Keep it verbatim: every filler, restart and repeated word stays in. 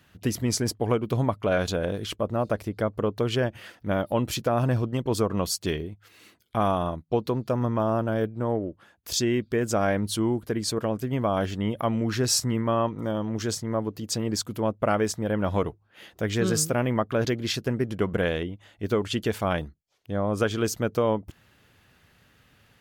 teď myslím z pohledu toho makléře, špatná taktika, protože on přitáhne hodně pozornosti a potom tam má najednou tři, pět zájemců, kteří jsou relativně vážní a může s nima, může s nima o té ceně diskutovat právě směrem nahoru. Takže hmm. ze strany makléře, když je ten byt dobrý, je to určitě fajn. Jo, zažili jsme to